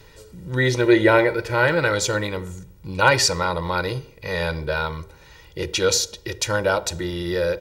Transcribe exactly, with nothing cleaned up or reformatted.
reasonably young at the time, and I was earning a nice amount of money, and um, it just, it turned out to be uh,